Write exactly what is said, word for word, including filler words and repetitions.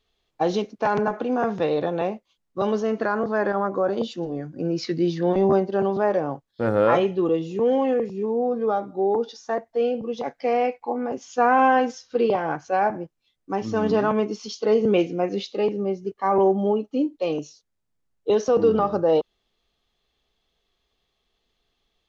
A gente está na primavera, né? Vamos entrar no verão agora em junho. Início de junho entra no verão. Aham. Aí dura junho, julho, agosto, setembro, já quer começar a esfriar, sabe? Mas são Uhum. geralmente esses três meses, mas os três meses de calor muito intenso. Eu sou do Uhum. Nordeste.